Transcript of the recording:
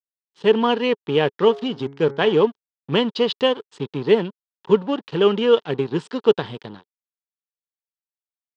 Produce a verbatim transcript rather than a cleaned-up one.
ᱥᱮᱨᱢᱟ ᱨᱮ ᱯᱮᱭᱟ ᱴᱨᱚᱯᱷᱤ ᱡᱤᱛᱠᱟᱹᱨ ᱛᱟᱭᱚᱢ ᱢᱮᱱᱪᱮᱥᱴᱟᱨ ᱥᱤᱴᱤ ᱨᱮᱱ ᱯᱷᱩᱴᱵᱚᱞ ᱠᱷᱮᱞᱳᱰᱤᱭᱟᱹ ᱟᱹᱰᱤ ᱨᱟᱹᱥᱠᱟᱹ ᱠᱚ ᱛᱟᱦᱮᱸ ᱠᱟᱱᱟ ᱾